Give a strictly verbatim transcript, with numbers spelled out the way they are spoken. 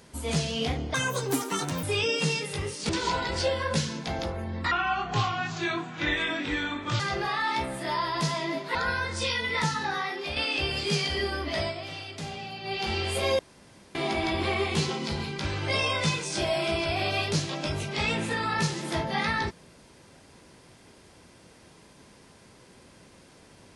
Say a thousand seasons to want you. I want to feel you by my side. Don't you know I need you, baby? Feelings change. It's been so long since I found